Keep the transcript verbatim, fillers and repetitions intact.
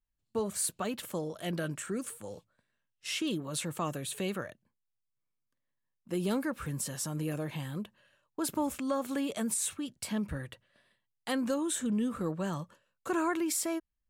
Both spiteful and untruthful, she was her father's favorite. The younger princess, on the other hand, was both lovely and sweet-tempered, and those who knew her well could hardly say